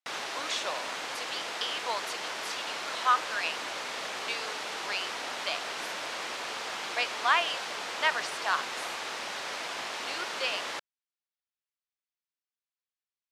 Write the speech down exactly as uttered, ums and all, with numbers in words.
crucial to be able to continue conquering new great things. Right? Life never stops. New things